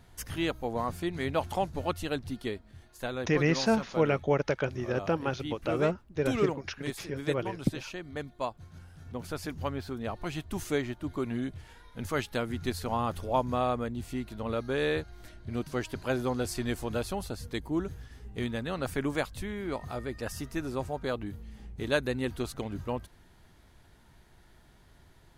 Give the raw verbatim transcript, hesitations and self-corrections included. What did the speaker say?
Inscrire pour voir un film et une heure trente pour retirer le ticket. Teresa fue la cuarta candidata voilà. más votada de la circunscripción de Valencia. Ne séchaient même pas. Donc ça c'est le premier souvenir. Après j'ai tout fait, j'ai tout connu. Une fois j'étais invité sur un trois-mâts magnifique dans la baie. Une autre fois j'étais président de la Ciné Fondation, ça c'était cool. Et une année on a fait l'ouverture avec la Cité des Enfants Perdus. Et là Daniel Toscan du Plante.